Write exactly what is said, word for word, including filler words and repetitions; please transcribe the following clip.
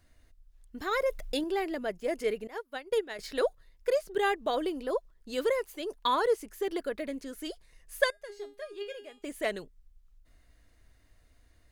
భారత్, ఇంగ్లాండ్ల మధ్య జరిగిన వన్డే మ్యాచ్లో క్రిస్ బ్రాడ్ బౌలింగ్లో యువరాజ్ సింగ్ ఆరు సిక్సర్లు కొట్టడం చూసి సంతోషంతో ఎగిరి గంతేసాను.